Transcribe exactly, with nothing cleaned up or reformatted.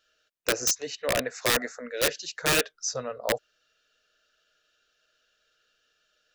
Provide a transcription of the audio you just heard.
Das ist nicht nur eine Frage von Gerechtigkeit, sondern auch